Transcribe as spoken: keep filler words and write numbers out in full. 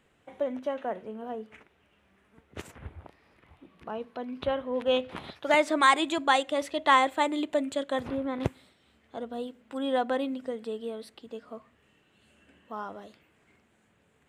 Puncture कर देंगे भाई। भाई पंचर हो गए। तो गाइस हमारी जो बाइक है इसके टायर फाइनली पंचर कर दिए मैंने। अरे भाई पूरी रबर ही निकल जाएगी यार उसकी, देखो। वाह भाई